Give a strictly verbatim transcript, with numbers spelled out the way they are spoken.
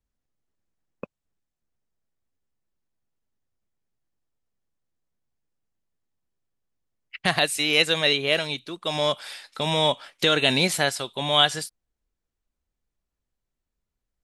Así, eso me dijeron. ¿Y tú cómo, cómo te organizas o cómo haces?